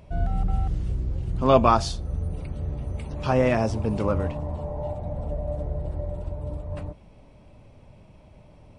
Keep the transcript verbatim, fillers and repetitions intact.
Hello, boss. Paella hasn't been delivered.